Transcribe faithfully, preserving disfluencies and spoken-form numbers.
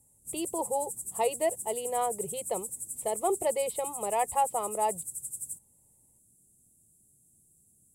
टीपुः हैदर् अलिना गृहीतं सर्वं प्रदेशं मराठासाम्राज्य